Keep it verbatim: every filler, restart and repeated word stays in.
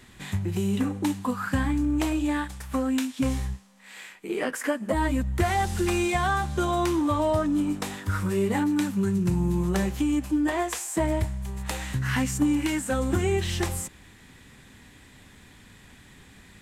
Вірю у кохання, я твоє, як згадаю теплі я долоні, хвилями в минуле віднесе, хай сніги залишаться.